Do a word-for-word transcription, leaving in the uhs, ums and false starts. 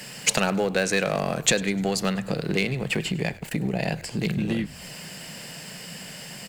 mostanában oda ezért a Chadwick Bosemannek a Léni, vagy hogy hívják a figuráját? Léni.